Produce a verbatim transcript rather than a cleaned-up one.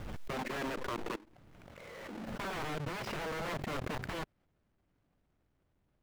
Buongiorno a tutti. Allora, adesso